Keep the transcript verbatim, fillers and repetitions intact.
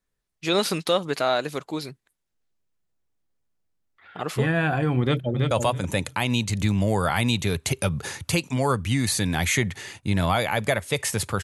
جوناثان طه بتاع ليفركوزن، عارفه؟ يا ايوه، مدافع مدافع Myself up and think I need to do more. I need to t- uh, take more abuse, and I should, you know, I, I've got to fix this person.